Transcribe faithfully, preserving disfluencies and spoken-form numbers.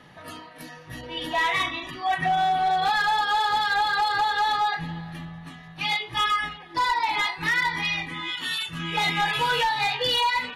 Dijalani honor en canto de las naves y el orgullo del bien.